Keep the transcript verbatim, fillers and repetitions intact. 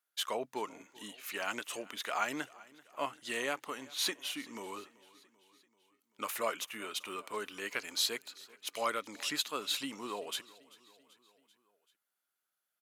skovbunden i fjerne tropiske egne og jager på en sindssyg måde. Når fløjlsdyret støder på et lækkert insekt, sprøjter den klistrede slim ud over sit